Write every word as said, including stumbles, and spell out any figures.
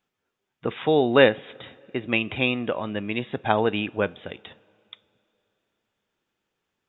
The full list is maintained on the municipality website.